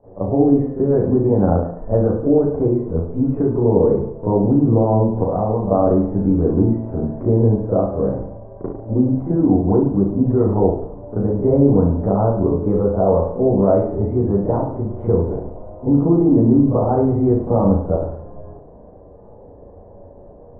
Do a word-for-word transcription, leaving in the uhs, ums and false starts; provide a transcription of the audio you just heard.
the Holy Spirit within us as a foretaste of future glory, for we long for our bodies to be released from sin and suffering. We too wait with eager hope for the day when God will give us our full rights as His adopted children, including the new bodies He has promised us.